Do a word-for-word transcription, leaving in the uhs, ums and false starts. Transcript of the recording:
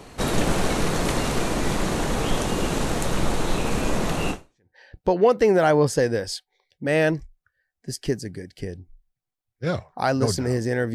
But one thing that I will say this, man, this kid's a good kid. Yeah. I listened no to his interview.